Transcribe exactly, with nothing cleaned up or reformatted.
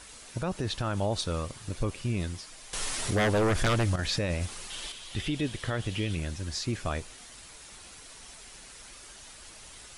About this time also, the Phocians, while they were founding Marseille, defeated the Carthaginians in a sea fight.